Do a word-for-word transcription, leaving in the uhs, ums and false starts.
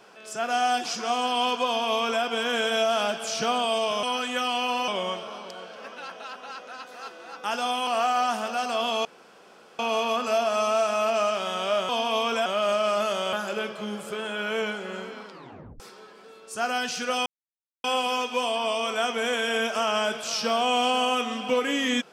سرش را با لب عطشایان علا اهل العالم اهل کوفه سرش را با لب عطشان برید